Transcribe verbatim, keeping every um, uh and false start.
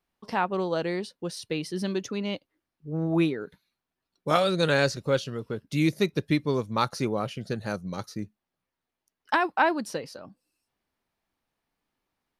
capital letters with spaces in between it. Weird. Well, I was going to ask a question real quick. Do you think the people of Moxie, Washington have moxie? I I would say so.